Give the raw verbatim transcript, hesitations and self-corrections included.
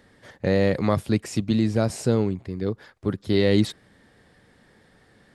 é, uma flexibilização, entendeu? Porque é isso